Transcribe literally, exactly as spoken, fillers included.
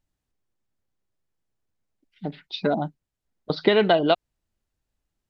अच्छा, उसके लिए डायलॉग